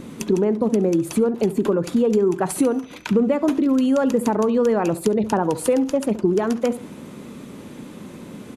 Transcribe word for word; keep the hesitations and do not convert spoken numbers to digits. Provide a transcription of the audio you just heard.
instrumentos de medición en psicología y educación, donde ha contribuido al desarrollo de evaluaciones para docentes, estudiantes